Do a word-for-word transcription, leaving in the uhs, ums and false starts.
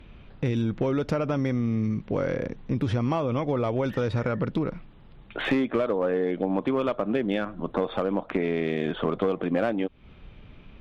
El pueblo estará también pues entusiasmado, ¿no?, con la vuelta de esa reapertura. Sí, claro, eh, con motivo de la pandemia, todos sabemos que sobre todo el primer año